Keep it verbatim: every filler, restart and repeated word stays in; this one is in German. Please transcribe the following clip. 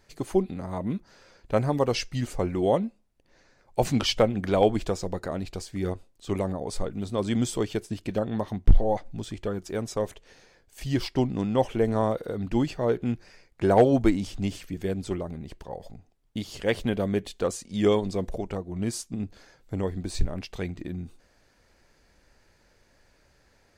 gefunden haben, dann haben wir das Spiel verloren. Offen gestanden glaube ich das aber gar nicht, dass wir so lange aushalten müssen. Also ihr müsst euch jetzt nicht Gedanken machen, boah, muss ich da jetzt ernsthaft vier Stunden und noch länger ähm, durchhalten? Glaube ich nicht, wir werden so lange nicht brauchen. Ich rechne damit, dass ihr unseren Protagonisten, wenn ihr euch ein bisschen anstrengt, in